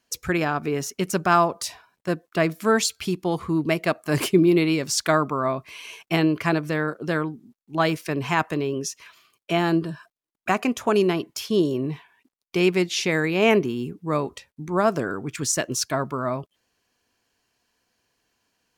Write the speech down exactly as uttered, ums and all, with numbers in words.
It's pretty obvious. It's about the diverse people who make up the community of Scarborough and kind of their their life and happenings. And back in twenty nineteen, David Sheriandy wrote Brother, which was set in Scarborough.